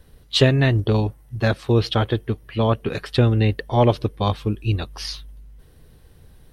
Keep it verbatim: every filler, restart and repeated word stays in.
Chen and Do therefore started to plot to exterminate all of the powerful eunuchs.